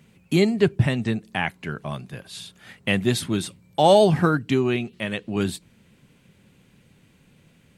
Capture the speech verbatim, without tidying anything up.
independent actor on this. And this was all her doing, and it was